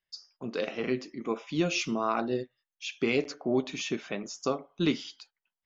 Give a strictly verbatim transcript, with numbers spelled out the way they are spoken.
und erhält über vier schmale spätgotische Fenster Licht.